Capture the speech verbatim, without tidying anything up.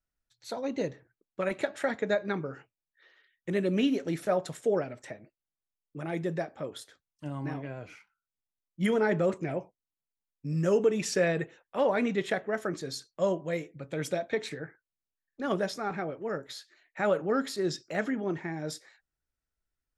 That's all I did. But I kept track of that number, and it immediately fell to four out of ten when I did that post. Oh my now, gosh. You and I both know nobody said, oh, I need to check references. Oh, wait, but there's that picture. No, that's not how it works. How it works is everyone has